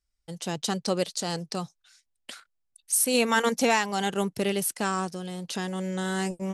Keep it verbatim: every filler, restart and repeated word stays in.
cioè cento per cento. Sì, ma non ti vengono a rompere le scatole, cioè non,